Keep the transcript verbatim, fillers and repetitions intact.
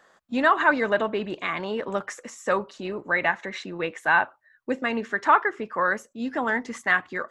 You know how your little baby Annie looks so cute right after she wakes up? With my new photography course, you can learn to snap your